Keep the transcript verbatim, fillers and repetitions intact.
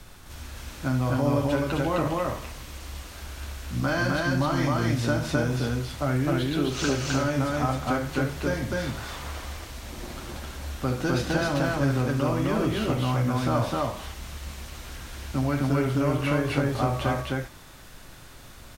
and the whole objective world. world. Man's, Man's mind, mind and senses, senses are used, are used to recognize objective things. things. But this, but this talent is of no use, use for knowing yourself, in which there is no trace of object.